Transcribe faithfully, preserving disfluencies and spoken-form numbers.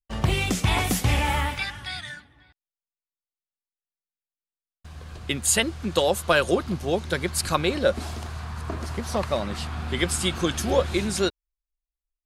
In Zentendorf bei Rothenburg, da gibt es Kamele. Das gibt's doch gar nicht. Hier gibt es die Kulturinsel